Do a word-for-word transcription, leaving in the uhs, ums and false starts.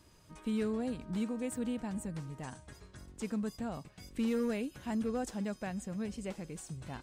브이오에이 미국의 소리 방송입니다. 지금부터 브이오에이 한국어 저녁 방송을 시작하겠습니다.